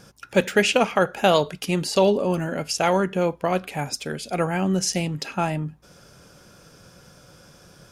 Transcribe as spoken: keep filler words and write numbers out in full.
Patricia Harpel became sole owner of Sourdough Broadcasters at around the same time.